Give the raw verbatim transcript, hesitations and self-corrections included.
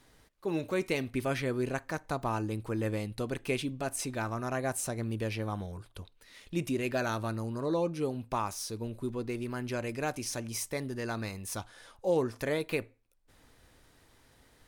Comunque ai tempi facevo il raccattapalle in quell'evento perché ci bazzicava una ragazza che mi piaceva molto. Lì ti regalavano un orologio e un pass con cui potevi mangiare gratis agli stand della mensa, oltre che